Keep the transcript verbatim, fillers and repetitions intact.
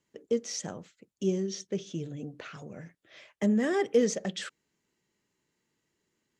itself is the healing power. And that is a